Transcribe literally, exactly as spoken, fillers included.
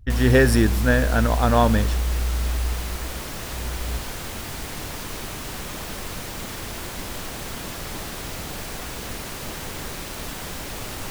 de resíduos, né, anualmente.